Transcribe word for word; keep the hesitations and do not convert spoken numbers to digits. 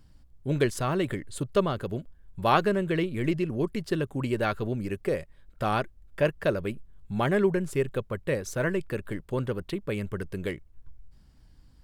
உங்கள் சாலைகள் சுத்தமாகவும், வாகனங்களை எளிதில் ஓட்டிச் செல்லக்கூடியதாகவும் இருக்க தார், கற்கலவை, மணலுடன் சேர்க்கப்பட்ட சரளைக் கற்கள் போன்றவற்றைப் பயன்படுத்துங்கள்.